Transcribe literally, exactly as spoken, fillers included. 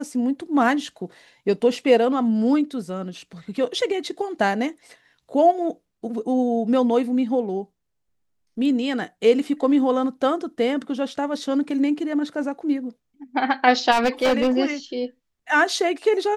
assim, muito mágico. Eu estou esperando há muitos anos, porque eu cheguei a te contar, né? Como o, o meu noivo me enrolou. Menina, ele ficou me enrolando tanto tempo que eu já estava achando que ele nem queria mais casar comigo. Achava Eu que ia falei com ele. desistir. Achei que ele já